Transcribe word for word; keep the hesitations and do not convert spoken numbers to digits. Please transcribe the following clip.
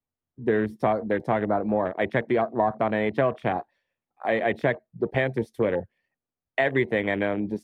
there's talk, they're talking about it more. I checked the Locked On N H L chat. I, I checked the Panthers Twitter, everything. And I'm just,